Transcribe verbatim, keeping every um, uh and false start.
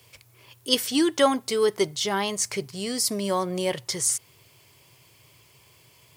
If you don't do it, the Giants could use Mjolnir to